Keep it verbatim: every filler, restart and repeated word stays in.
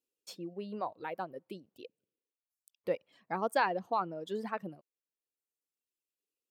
骑 Waymo 来到你的地点。对，然后再来的话呢，就是他可能